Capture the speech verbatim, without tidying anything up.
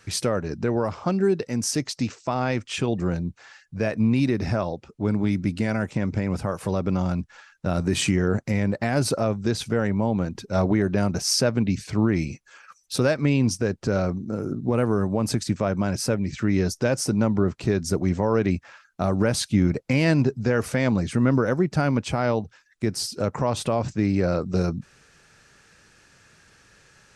we started, there were one hundred sixty-five children that needed help when we began our campaign with Heart for Lebanon uh, this year. And as of this very moment, uh, we are down to seventy-three. So that means that uh, whatever one hundred sixty-five minus seventy-three is, that's the number of kids that we've already uh, rescued and their families. Remember, every time a child gets uh, crossed off the uh, the